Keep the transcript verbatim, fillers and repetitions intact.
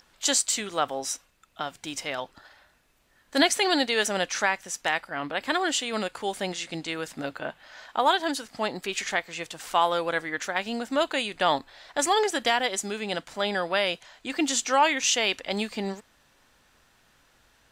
just two levels of detail. The next thing I'm going to do is I'm going to track this background, but I kind of want to show you one of the cool things you can do with Mocha. A lot of times with point and feature trackers you have to follow whatever you're tracking. With Mocha you don't. As long as the data is moving in a planar way, you can just draw your shape and you can